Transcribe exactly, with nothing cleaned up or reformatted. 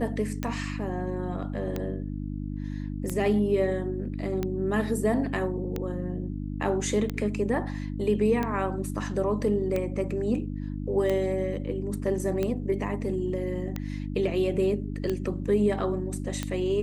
تفتح آه، آه، زي آم، آم، مخزن او آه، او شركة كده لبيع مستحضرات التجميل والمستلزمات بتاعت ال- العيادات الطبية او المستشفيات.